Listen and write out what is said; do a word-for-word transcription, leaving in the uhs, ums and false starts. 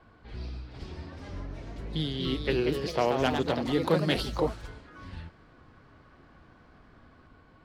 Y él estaba hablando también con México